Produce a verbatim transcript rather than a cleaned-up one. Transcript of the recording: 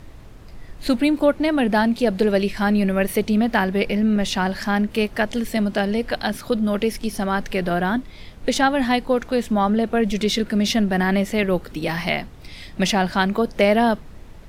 Supreme court ने मर्दान की अब्दुल वली Khan university में तालिबे इल्म मशाल खान के कत्ल से मुतल्लिक अज़ खुद नोटिस की समाअत के दौरान पेशावर हाई कोर्ट को इस मामले पर जुडिशल कमीशन बनाने से रोक दिया है। मशाल खान को तेरह